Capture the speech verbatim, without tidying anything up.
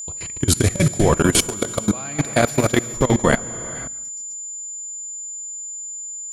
is the headquarters for the combined athletic program.